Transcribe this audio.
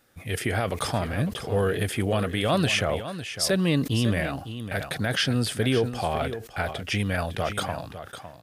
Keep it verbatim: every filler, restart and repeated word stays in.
If you have a comment or if you want to be on the show, send me an email at connectionsvideopod at gmail dot com.